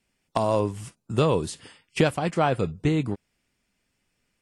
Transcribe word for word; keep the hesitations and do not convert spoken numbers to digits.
of those. Jeff, I drive a big